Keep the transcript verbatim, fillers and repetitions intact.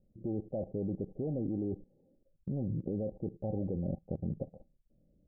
переставшая быть аксиомой или, ну, вообще поруганная, скажем так.